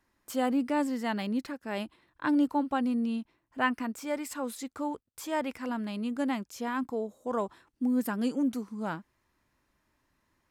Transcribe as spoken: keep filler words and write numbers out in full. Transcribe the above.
दाथायारि गाज्रि जानायनि थाखाय आंनि कम्पानिनि रांखान्थियारि सावस्रिखौ थियारि खालामनायनि गोनांथिआ आंखौ हराव मोजाङै उन्दुहोआ।